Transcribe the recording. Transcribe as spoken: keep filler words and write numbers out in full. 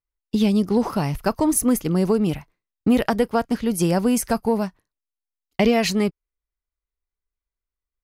«Я не глухая. В каком смысле моего мира? Мир адекватных людей, а вы из какого?» Ряженый